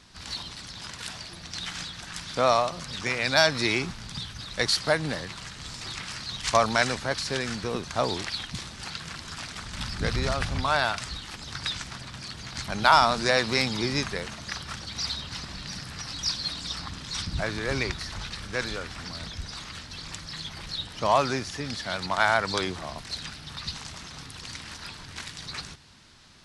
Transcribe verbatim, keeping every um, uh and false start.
So the energy expended for manufacturing those houses, that is also Maya. And now they are being visited as relics, that is also Maya. So all these things are Maya Vaibhava.